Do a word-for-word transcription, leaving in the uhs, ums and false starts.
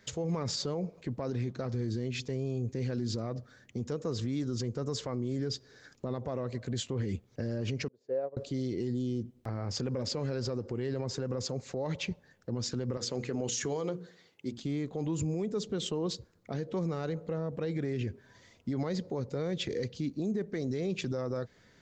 Formação que o Padre Ricardo Rezende tem, tem realizado em tantas vidas, em tantas famílias lá na Paróquia Cristo Rei. É, a gente observa que ele, a celebração realizada por ele é uma celebração forte, é uma celebração que emociona e que conduz muitas pessoas a retornarem para a igreja. E o mais importante é que, independente da, da